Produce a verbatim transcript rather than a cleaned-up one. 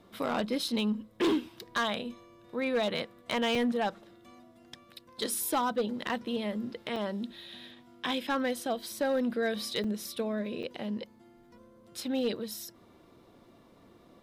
for auditioning, I reread it, and I ended up just sobbing at the end, and I found myself so engrossed in the story, and to me it was